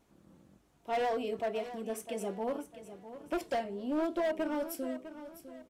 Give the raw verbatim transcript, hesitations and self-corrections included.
Повел ее по верхней доске забора, повторил эту операцию.